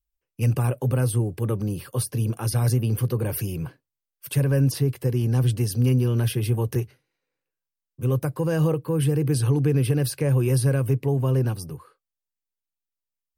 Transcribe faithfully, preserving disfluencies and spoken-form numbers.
Jen pár obrazů podobných ostrým a zářivým fotografiím. V červenci, který navždy změnil naše životy, bylo takové horko, že ryby z hlubin Ženevského jezera vyplouvaly na vzduch.